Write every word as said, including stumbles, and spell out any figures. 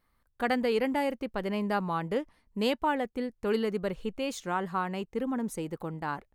கடந்த இரண்டாயிரத்தி பதினைந்தாம் ஆண்டு நேபாளத்தில் தொழிலதிபர் ஹிதேஷ் ரால்ஹானை திருமணம் செய்து கொண்டார்.